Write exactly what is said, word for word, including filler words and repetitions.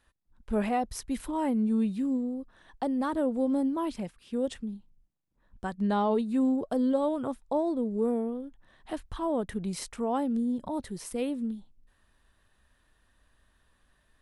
Perhaps before I knew you, another woman might have cured me, but now you, alone of all the world, have power to destroy me or to save me.